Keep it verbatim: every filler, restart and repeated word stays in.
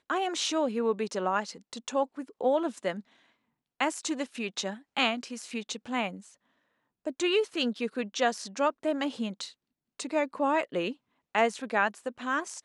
I am sure he will be delighted to talk with all of them as to the future and his future plans. But do you think you could just drop them a hint to go quietly as regards the past?